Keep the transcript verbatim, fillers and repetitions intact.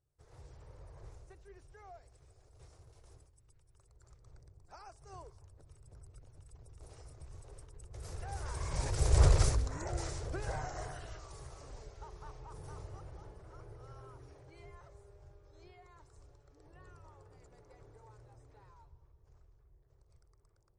Sentry destroyed! Hostiles!